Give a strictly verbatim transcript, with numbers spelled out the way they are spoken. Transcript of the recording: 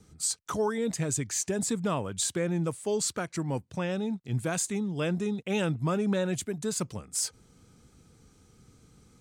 Corient has extensive knowledge spanning the full spectrum of planning, investing, lending, and money management disciplines.